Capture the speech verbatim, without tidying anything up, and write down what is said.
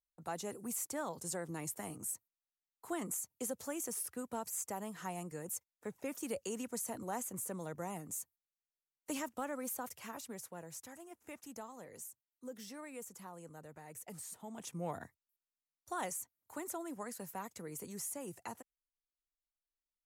budget, we still deserve nice things. Quince is a place to scoop up stunning high-end goods for fifty to eighty percent less than similar brands. They have buttery soft cashmere sweaters starting at fifty dollars, luxurious Italian leather bags, and so much more. Plus, Quince only works with factories that use safe, ethical...